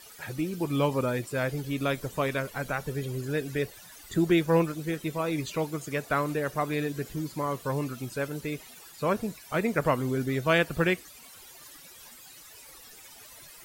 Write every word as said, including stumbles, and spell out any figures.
Khabib would love it, I'd say. I think he'd like to fight at, at that division. He's a little bit too big for one fifty-five. He struggles to get down there. Probably a little bit too small for one seventy. So I think I think there probably will be. If I had to predict,